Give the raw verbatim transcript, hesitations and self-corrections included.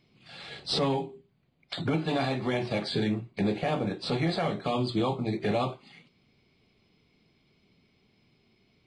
So, good thing I had Grantech sitting in the cabinet. So here's how it comes. We open it up.